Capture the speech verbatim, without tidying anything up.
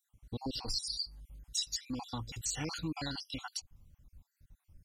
Уулс цэцгэн сайхан байгаас